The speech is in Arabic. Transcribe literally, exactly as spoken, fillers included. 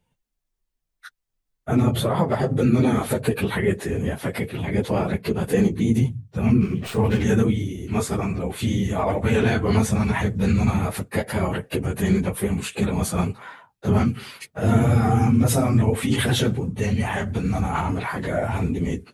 انا بصراحه بحب ان انا افكك الحاجات، يعني افكك الحاجات واركبها تاني بايدي. تمام. الشغل اليدوي مثلا لو في عربيه لعبه مثلا احب ان انا افككها واركبها تاني لو فيها مشكله مثلا. تمام. آه مثلا لو في خشب قدامي احب ان انا اعمل حاجه هاند ميد.